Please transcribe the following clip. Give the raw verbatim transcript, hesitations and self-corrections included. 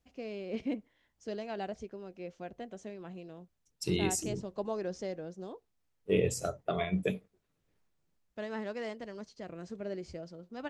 que suelen hablar así como que fuerte, entonces me imagino. O Sí, sea, que sí, son como groseros, ¿no? exactamente. Pero me imagino que deben tener unos chicharrones súper deliciosos. Me